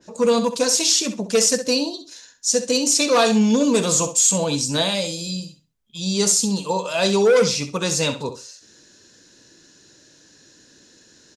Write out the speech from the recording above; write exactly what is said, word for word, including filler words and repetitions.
procurando o que assistir, porque você tem, você tem, sei lá, inúmeras opções, né? E, e assim, o- aí hoje, por exemplo,